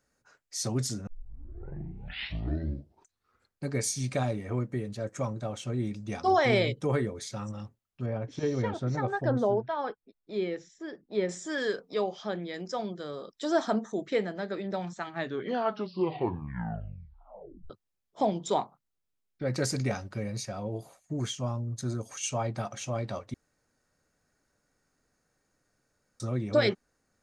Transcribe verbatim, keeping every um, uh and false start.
手指，那个膝盖也会被人家撞到，所以两边都会有伤啊。对啊，所以有时候那个像那个楼道也是也是有很严重的，就是很普遍的那个运动伤害的，因为它就是很碰撞。对，就是两个人想要互相就是摔倒摔倒地，时候也会